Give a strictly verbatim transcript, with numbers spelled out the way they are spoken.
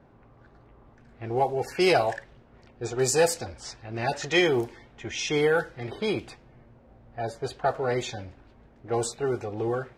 And what we'll feel is resistance, and that's due to shear and heat as this preparation goes through the Luer